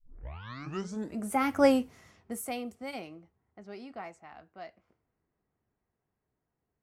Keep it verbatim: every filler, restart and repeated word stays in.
It isn't exactly the same thing as what you guys have, but